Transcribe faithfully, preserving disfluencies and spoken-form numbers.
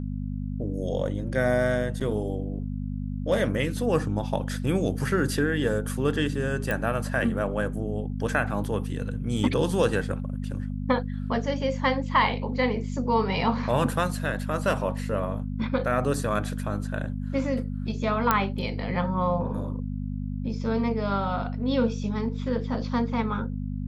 我应该就我也没做什么好吃的，因为我不是，其实也除了这些简单的菜以外，我也不不擅长做别的。你都做些什么？平时？我做一些川菜，我不知道你吃过没有，哦，川菜，川菜好吃啊，大家都喜欢吃川菜。就是比较辣一点的。然后，嗯，比如说那个，你有喜欢吃的菜川菜吗？